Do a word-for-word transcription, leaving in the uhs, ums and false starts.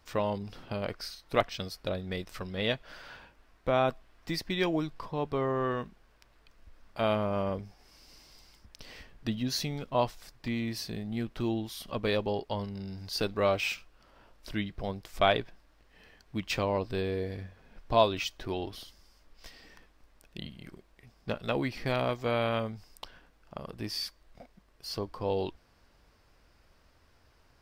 from uh, extractions that I made from Maya. But this video will cover uh, the using of these uh, new tools available on ZBrush three point five, which are the polish tools. You, now, now we have um, uh, this so-called